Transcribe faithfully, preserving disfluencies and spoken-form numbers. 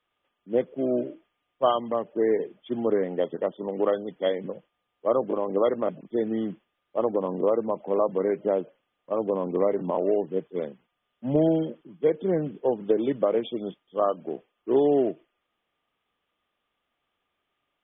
nekufamba kwechimurenga chakasunungura nyika ino. Vanogona kunge vari madetainees, vanogona kunge vari macollaborators, vanogona kunge vari mawar veterans. Mu veterans of the liberation struggle, ndo